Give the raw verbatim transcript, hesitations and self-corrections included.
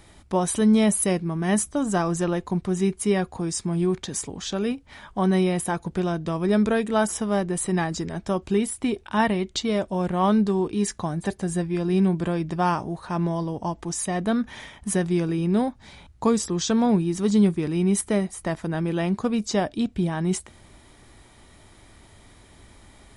Poslednje, sedmo mesto, zauzela je kompozicija koju smo juče slušali. Ona je sakupila dovoljan broj glasova da se nađe na top listi, a reč je o rondu iz koncerta za violinu broj dva u H-molu opus sedam za violinu, koju slušamo u izvođenju violiniste Stefana Milenkovića i pijaniste